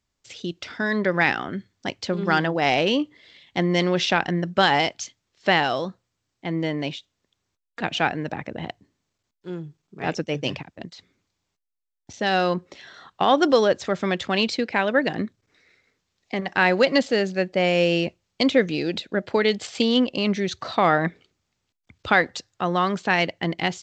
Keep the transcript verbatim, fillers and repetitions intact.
he turned around, like to mm-hmm. run away, and then was shot in the butt, fell, and then they sh- got shot in the back of the head. Mm, right. That's what they think happened. So all the bullets were from a twenty-two caliber gun, and eyewitnesses that they interviewed reported seeing Andrew's car parked alongside an S